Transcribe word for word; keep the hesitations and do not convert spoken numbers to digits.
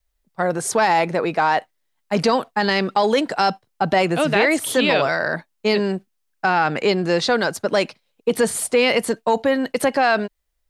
part of the swag that we got. I don't, and I'm, I'll link up a bag that's, oh, that's very cute. Similar in, um, in the show notes, but like it's a stand, it's an open, it's like, um,